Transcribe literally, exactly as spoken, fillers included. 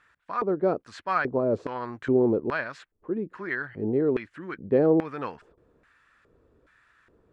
Father got the spyglass on to him at last, pretty clear, and nearly threw it down with an oath.